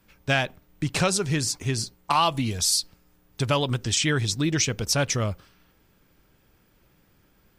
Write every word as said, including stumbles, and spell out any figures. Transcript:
that because of his his obvious development this year, his leadership, et cetera,